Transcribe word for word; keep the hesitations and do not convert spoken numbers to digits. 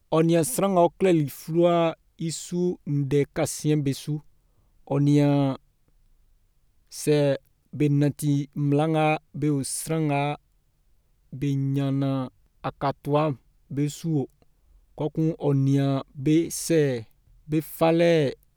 Onia srang aok lifua isu nde kasiem besu onia se benati mlanga beu sranga benyana akatuam besuo kokung onia be se befale